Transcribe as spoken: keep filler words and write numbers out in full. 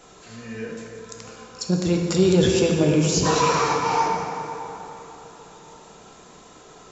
смотреть трейлер фильма люси